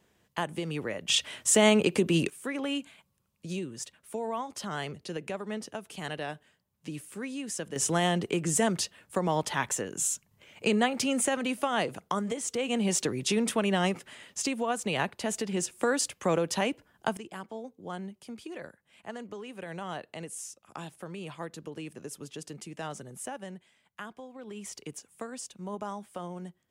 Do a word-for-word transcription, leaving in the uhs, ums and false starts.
at Vimy Ridge, saying it could be freely used for all time to the Government of Canada, the free use of this land exempt from all taxes. In nineteen seventy-five, on this day in history, June twenty-ninth, Steve Wozniak tested his first prototype of the Apple one computer. And then, believe it or not, and it's, uh, for me, hard to believe that this was just in two thousand seven, Apple released its first mobile phone